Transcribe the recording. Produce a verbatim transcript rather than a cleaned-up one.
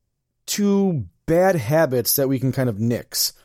two bad habits that we can kind of nix.